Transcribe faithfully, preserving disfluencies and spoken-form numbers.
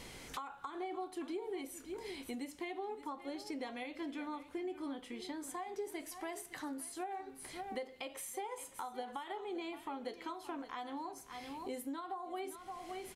are unable to do this. In this paper published in the American Journal of Clinical Nutrition, scientists expressed concern that excess of the vitamin A from that comes from animals is not always